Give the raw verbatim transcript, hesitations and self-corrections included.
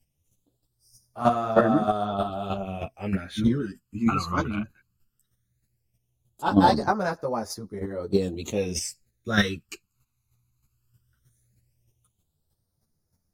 Uh, I'm not sure. He was, he was Spider-Man. I, I, I'm gonna have to watch Superhero again because, like,